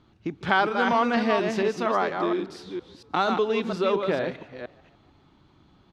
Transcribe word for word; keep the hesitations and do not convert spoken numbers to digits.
He patted him on the head and said, "It's all right, dudes. Unbelief is okay."